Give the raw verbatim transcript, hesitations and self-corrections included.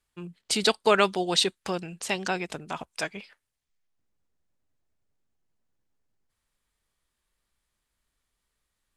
음, 뒤적거려 보고 싶은 생각이 든다, 갑자기.